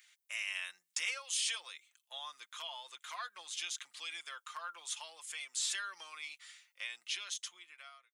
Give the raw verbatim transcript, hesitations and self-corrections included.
and Dale Schilly on the call. The Cardinals just completed their Cardinals Hall of Fame ceremony and just tweeted out